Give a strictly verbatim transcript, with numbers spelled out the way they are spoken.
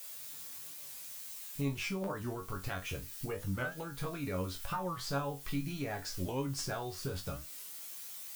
Ensure your protection with Mettler Toledo's PowerCell P D X load cell system.